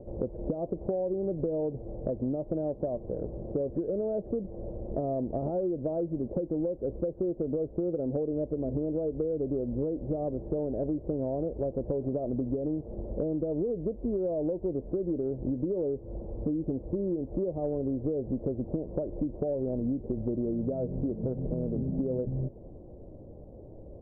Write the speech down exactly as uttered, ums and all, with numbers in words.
It's got the quality in the build like nothing else out there. So if you're interested, um, I highly advise you to take a look, especially at the brochure that I'm holding up in my hand right there. They do a great job of showing everything on it, like I told you about in the beginning. And uh, really get to your uh, local distributor, your dealer, so you can see and feel how one of these is, because you can't quite see quality on a YouTube video. You got to see it firsthand and feel it.